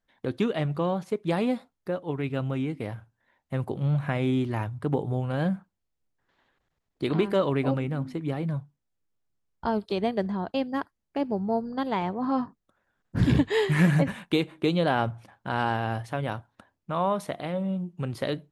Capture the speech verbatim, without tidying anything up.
Đợt trước em có xếp giấy á, cái origami á kìa, em cũng hay làm cái bộ môn đó. Chị có biết À, cái ủa, origami đó không, xếp giấy đó không? ờ, chị đang định hỏi em đó, cái bộ môn nó lạ quá ha. Chị Em- kiểu kiểu như là, à, sao nhở, nó sẽ mình sẽ